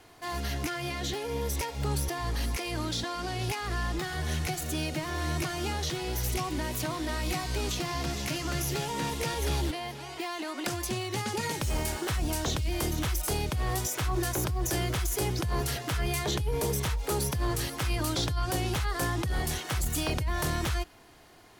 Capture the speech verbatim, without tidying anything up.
Моя жизнь так пуста, ты ушел, и я одна. Без тебя моя жизнь словно темная печаль. Ты мой свет на земле, я люблю тебя навек. Моя жизнь без тебя словно солнце без тепла. Моя жизнь так пуста, ты ушел, и я одна. Без тебя моя